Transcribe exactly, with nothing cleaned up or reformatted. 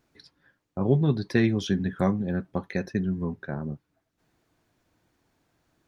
Waaronder de tegels in de gang en het parket in hun woonkamer.